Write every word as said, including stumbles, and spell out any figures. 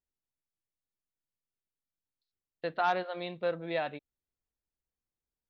सितारे जमीन पर भी आ रही।